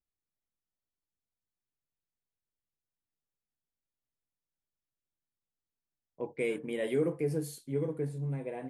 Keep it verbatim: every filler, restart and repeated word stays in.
Ok, mira, yo creo que eso es, yo creo que eso es una gran